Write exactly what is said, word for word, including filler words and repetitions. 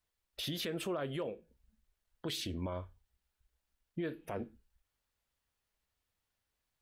提前出来用不行吗？因为反